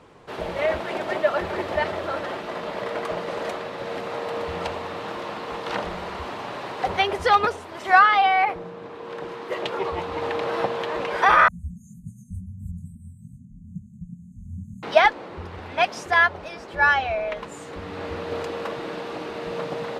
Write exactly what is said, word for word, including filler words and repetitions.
There, put your window over back on. I think it's almost the dryer. Ah! Yep, next stop is dryers.